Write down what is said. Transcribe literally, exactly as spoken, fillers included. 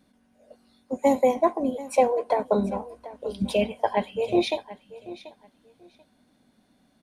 Baba daɣen yettawi-d aḍelluḍ, yeggar-it ɣer yirij.